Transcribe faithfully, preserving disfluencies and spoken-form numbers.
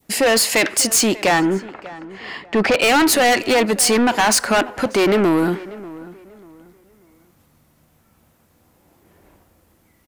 Føres fem til ti gange. Du kan eventuelt hjælpe til med rask hånd på denne måde.